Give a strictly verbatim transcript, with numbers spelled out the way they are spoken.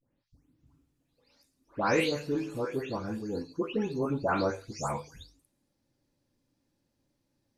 Zwei der fünf heute vorhandenen Kuppen wurden damals gebaut.